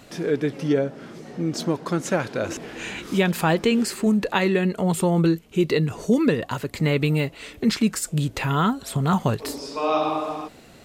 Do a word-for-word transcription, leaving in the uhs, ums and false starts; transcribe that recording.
Det dir ein små Konzert ist. Jan Faltings Fund Eilen Ensemble hat ein Hummel auf Knäbinge, ein schlicks Gitarre, so nach Holz.